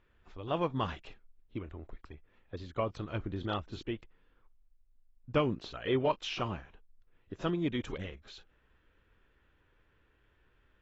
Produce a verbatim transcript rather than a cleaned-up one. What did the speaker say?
For the love of Mike, he went on quickly, as his godson opened his mouth to speak, don't say what's shired. It's something you do to eggs.